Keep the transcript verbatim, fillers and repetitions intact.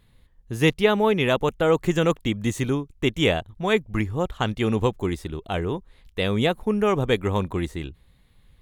যেতিয়া মই নিৰাপত্তাৰক্ষীজনক টিপ দিছিলোঁ তেতিয়া মই এক বৃহৎ শান্তি অনুভৱ কৰিছিলোঁ আৰু তেওঁ ইয়াক সুন্দৰভাৱে গ্ৰহণ কৰিছিল।